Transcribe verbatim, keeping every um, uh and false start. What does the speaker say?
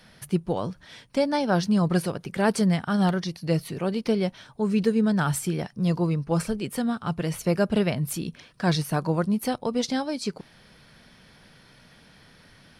pol, te je najvažnije obrazovati građane, a naročito decu i roditelje, o vidovima nasilja, njegovim posledicama, a pre svega prevenciji, kaže sagovornica, objašnjavajući